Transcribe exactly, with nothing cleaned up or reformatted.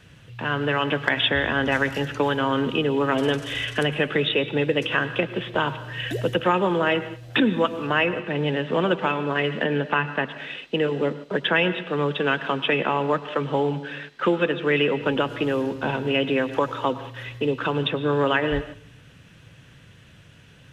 Um, they're under pressure and everything's going on, you know, around them, and I can appreciate maybe they can't get the staff. But the problem lies, what my opinion is, one of the problem lies in the fact that, you know, we're, we're trying to promote in our country our work from home. COVID has really opened up, you know, um, the idea of work hubs, you know, coming to rural Ireland.